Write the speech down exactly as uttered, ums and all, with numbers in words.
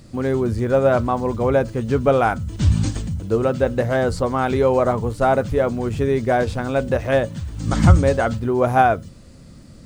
munay wasiirada maamul goboleedka Jubbaland dawladda dhexe ee Soomaaliya oo waraha ku saartay amuushadii gaashaanla dhexe Maxamed Cabdul Wahaab